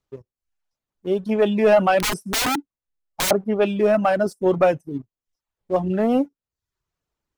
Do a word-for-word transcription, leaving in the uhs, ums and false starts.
ए की वैल्यू है minus one, are की वैल्यू है माइनस फोर बाय थ्री। तो हमने